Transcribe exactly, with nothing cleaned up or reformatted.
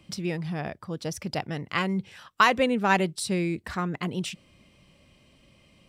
interviewing her called Jessica Detman. And I'd been invited to come and introduce